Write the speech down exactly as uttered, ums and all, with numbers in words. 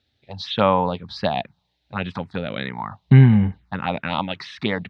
and so like upset, and I just don't feel that way anymore. Mm. And, I, and I'm like scared to